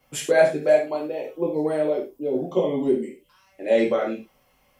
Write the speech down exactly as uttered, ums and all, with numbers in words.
scratch the back of my neck, look around like, yo, who coming with me? And everybody